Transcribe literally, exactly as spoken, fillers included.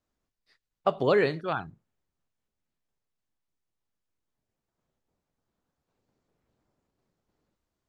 啊，《博人传》